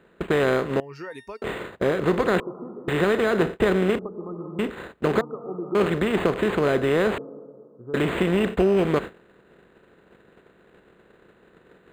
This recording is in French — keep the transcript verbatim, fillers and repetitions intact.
euh, mon jeu à l'époque, euh, veut pas qu'en j'ai jamais été capable de terminer Pokémon Ruby. Donc quand Omega Ruby est sorti sur la D S, je l'ai fini pour me